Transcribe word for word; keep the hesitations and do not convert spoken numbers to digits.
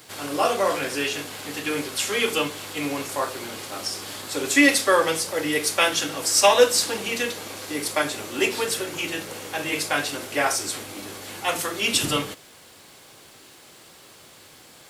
And a lot of organisation into doing the three of them in one forty minute class. So the three experiments are the expansion of solids when heated, the expansion of liquids when heated, and the expansion of gases when heated. And for each of them,